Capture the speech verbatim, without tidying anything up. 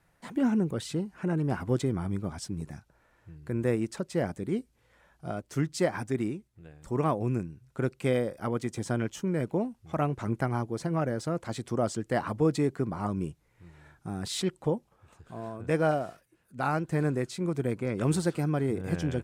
참여하는 것이 하나님의 아버지의 마음인 것 같습니다. 음. 근데 이 첫째 아들이 어, 둘째 아들이 네. 돌아오는 그렇게 아버지 재산을 축내고 음. 허랑방탕하고 생활해서 다시 돌아왔을 때 아버지의 그 마음이 음. 어, 싫고 어, 내가 나한테는 내 친구들에게 염소새끼 한 마리 네. 해준 적